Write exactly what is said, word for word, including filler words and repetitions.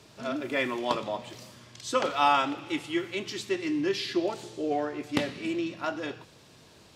Uh, again, a lot of options. So um, if you're interested in this short, or if you have any other